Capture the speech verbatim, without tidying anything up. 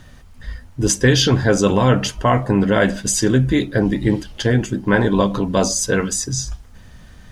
The station has a large park-and-ride facility and the interchange with many local bus services.